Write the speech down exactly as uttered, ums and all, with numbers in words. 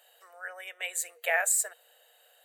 really amazing guests, and